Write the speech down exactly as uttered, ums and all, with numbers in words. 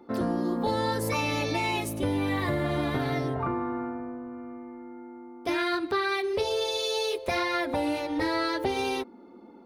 tu voz celestial. Campanita de nave.